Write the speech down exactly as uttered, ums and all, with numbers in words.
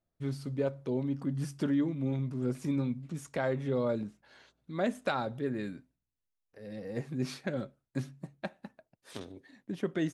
subatômico destruiu o mundo, assim, num piscar de olhos. Mas tá, beleza. É, deixa eu, deixa eu pensar.